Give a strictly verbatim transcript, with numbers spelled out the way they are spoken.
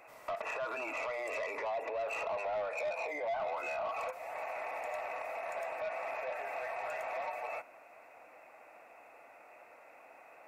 Uh, seventy-threes and God Bless America. I figure that one out.